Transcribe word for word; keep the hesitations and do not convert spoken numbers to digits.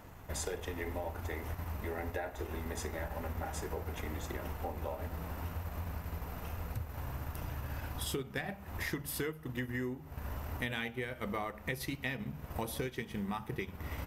a search engine marketing, you're undoubtedly missing out on a massive opportunity online. So that should serve to give you an idea about S E M, or search engine marketing.